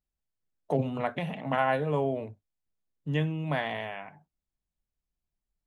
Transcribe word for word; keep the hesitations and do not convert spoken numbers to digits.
cùng là cái hạng bài đó luôn, nhưng mà